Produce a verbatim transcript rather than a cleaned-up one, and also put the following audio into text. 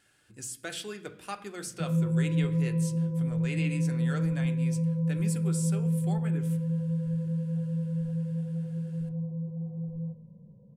Especially the popular stuff, the radio hits from the late eighties and the early nineties, that music was so formative.